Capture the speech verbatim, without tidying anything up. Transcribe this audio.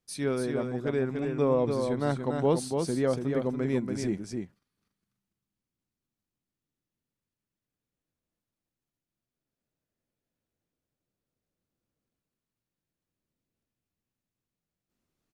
de las mujeres del mundo obsesionadas con vos sería bastante conveniente, sí. sí.